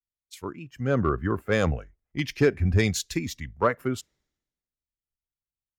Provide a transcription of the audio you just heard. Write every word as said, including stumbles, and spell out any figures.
It's for each member of your family. Each kit contains tasty breakfast,